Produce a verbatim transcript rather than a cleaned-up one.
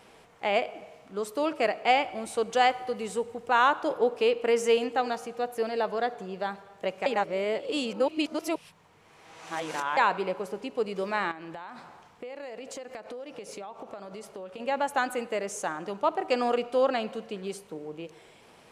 è, lo stalker è un soggetto disoccupato o che presenta una situazione lavorativa precaria. Questo tipo di domanda per ricercatori che si occupano di stalking è abbastanza interessante, un po' perché non ritorna in tutti gli studi